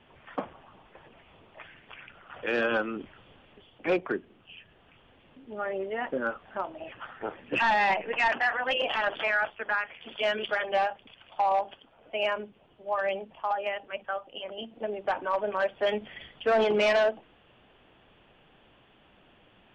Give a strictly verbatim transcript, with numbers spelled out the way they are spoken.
and Anchorage. You want to use it? Yeah. Help me. All right, we got Beverly, uh, Mayor Osterbeck, Jim, Brenda, Paul, Sam, Warren, Talia, myself, Annie. Then we've got Melvin Larson, Julian Manos,